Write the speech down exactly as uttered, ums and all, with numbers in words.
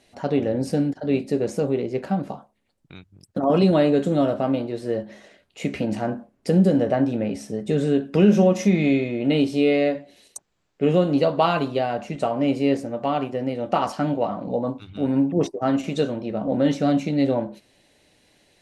他对人生，他对这个社会的一些看法。嗯然后另外一个重要的方面就是去品尝真正的当地美食，就是不是说去那些，比如说你到巴黎呀、去找那些什么巴黎的那种大餐馆，我们我嗯们不喜欢去这种地方，我们喜欢去那种